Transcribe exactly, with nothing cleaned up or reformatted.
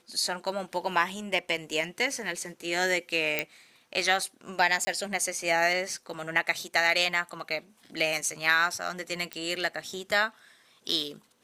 son como un poco más independientes en el sentido de que ellos van a hacer sus necesidades como en una cajita de arena, como que le enseñás a dónde tienen que ir la cajita y